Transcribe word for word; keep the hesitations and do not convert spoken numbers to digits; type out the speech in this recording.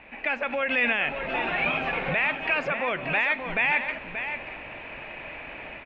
का सपोर्ट लेना है, बैक का सपोर्ट, बैक बैक